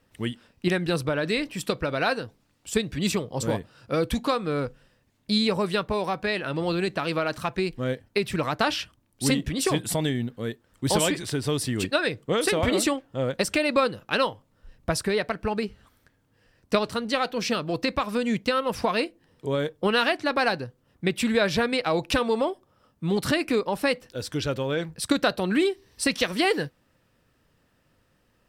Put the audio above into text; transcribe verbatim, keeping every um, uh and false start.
Oui. Il aime bien se balader, tu stoppes la balade, c'est une punition en soi. Ouais. Euh, tout comme euh, il revient pas au rappel, à un moment donné, tu arrives à l'attraper ouais. et tu le rattaches, oui, c'est une punition. C'est, c'en est une, oui. Oui, c'est Ensuite, vrai que c'est ça aussi, oui. Tu, non mais, ouais, c'est, c'est une vrai, punition. Ouais. Ah ouais. Est-ce qu'elle est bonne ? Ah non, parce qu'il n'y a pas le plan B. T'es en train de dire à ton chien, bon, t'es parvenu, t'es un enfoiré, ouais. on arrête la balade. Mais tu lui as jamais, à aucun moment, montré que, en fait... Est-ce que j'attendais ? Ce que t'attends de lui, c'est qu'il revienne